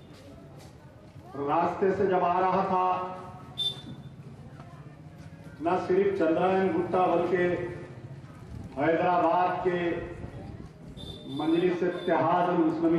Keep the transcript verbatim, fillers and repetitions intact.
रास्ते से जब आ रहा था, न सिर्फ चंद्रायन गुट्टा बल्कि हैदराबाद के मजलिस इत्तेहाद मुस्लिमीन